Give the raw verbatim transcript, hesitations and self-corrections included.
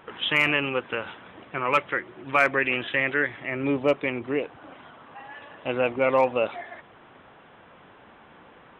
sanding with the, an electric vibrating sander and move up in grit as I've got all the